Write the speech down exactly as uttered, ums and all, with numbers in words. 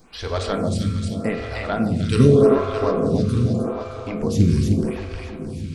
se basan en el gran intro, imposible, simple.